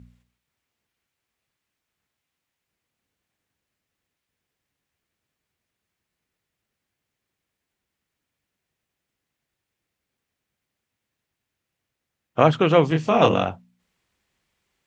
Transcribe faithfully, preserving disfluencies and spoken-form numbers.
Eu acho que eu já ouvi falar.